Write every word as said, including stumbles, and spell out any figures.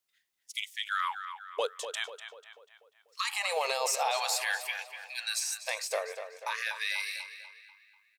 He's gonna figure out what to do. Like anyone else, I was terrified when this thing started. I have a